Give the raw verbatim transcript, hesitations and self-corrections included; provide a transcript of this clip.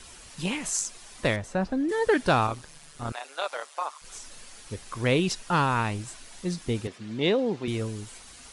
Yes, there sat another dog on another box, with great eyes as big as mill wheels.